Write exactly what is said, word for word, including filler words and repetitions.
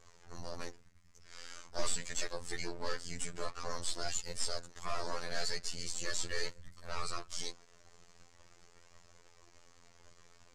moment. Also, you can check out video work, youtube.com slash inside the pylon, and as I teased yesterday, and I was out cheap.